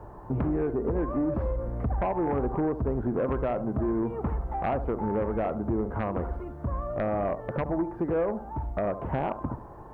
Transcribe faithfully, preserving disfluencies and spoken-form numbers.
here to introduce probably one of the coolest things we've ever gotten to do, I certainly have ever gotten to do in comics. Uh, a couple weeks ago, uh, Cap